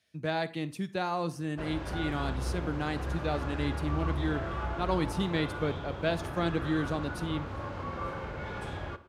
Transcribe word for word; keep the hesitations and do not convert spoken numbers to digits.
back in two thousand eighteen, on December ninth, two thousand eighteen, one of your not only teammates, but a best friend of yours on the team